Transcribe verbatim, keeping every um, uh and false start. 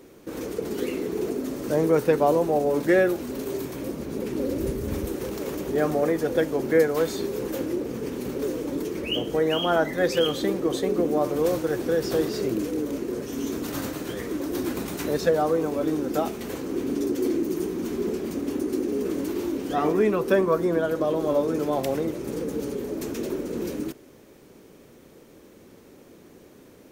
Tengo este palomo gorguero. Bien bonito está el gorguero ese. Nos pueden llamar al tres cero cinco, cinco cuatro dos, tres tres seis cinco. Ese gabino que lindo está. Laudinos tengo aquí, mira qué paloma laudino más bonito.